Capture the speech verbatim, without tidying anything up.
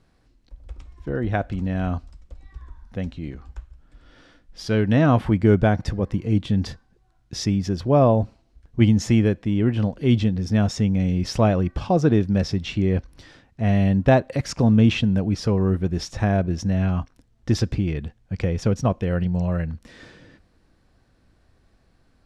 Very happy now. Thank you. So now if we go back to what the agent sees as well, we can see that the original agent is now seeing a slightly positive message here, and that exclamation that we saw over this tab is now disappeared. Okay, so it's not there anymore, and